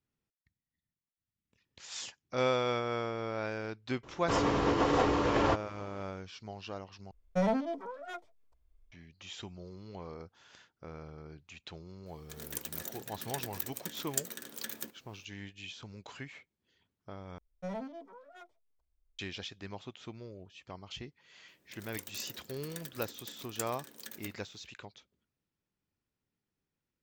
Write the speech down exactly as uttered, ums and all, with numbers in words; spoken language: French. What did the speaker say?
Euh, de poisson. Euh, je mange alors je mange du, du saumon, euh, euh, du thon, euh, du maquereau. En ce moment, je mange beaucoup de saumon. Je mange du, du saumon cru. Euh, j'ai- j'achète des morceaux de saumon au supermarché. Je le mets avec du citron, de la sauce soja et de la sauce piquante.